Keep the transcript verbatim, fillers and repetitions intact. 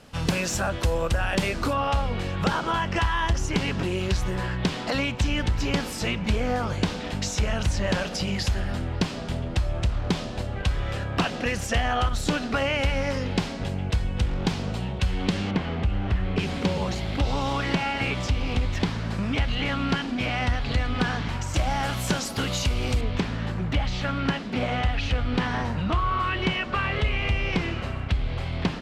Высоко далеко в облаках серебристых летит птицей белой в сердце артиста. Под прицелом судьбы. И пусть пуля летит медленно-медленно, сердце стучит бешено-бешено, но не болит.